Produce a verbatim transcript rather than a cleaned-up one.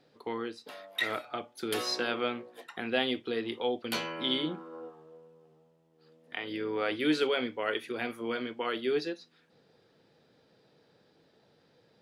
chords uh, up to a seven, and then you play the open E, and you uh, use a whammy bar. If you have a whammy bar, use it.